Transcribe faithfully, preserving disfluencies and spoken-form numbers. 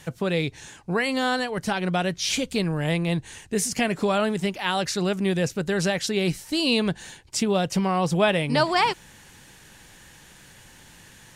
I put a ring on it. We're talking about a chicken ring, and this is kind of cool. I don't even think Alex or Liv knew this, but there's actually a theme to uh, tomorrow's wedding. No way.